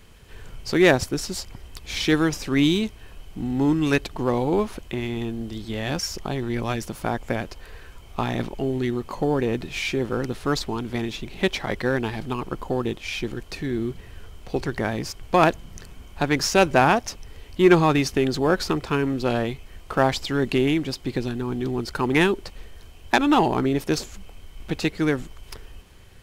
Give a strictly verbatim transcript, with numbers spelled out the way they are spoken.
So yes, this is Shiver three Moonlit Grove, and yes, I realize the fact that I have only recorded Shiver, the first one, Vanishing Hitchhiker, and I have not recorded Shiver two, Poltergeist. But having said that, you know how these things work. Sometimes I crash through a game just because I know a new one's coming out. I don't know. I mean, if this particular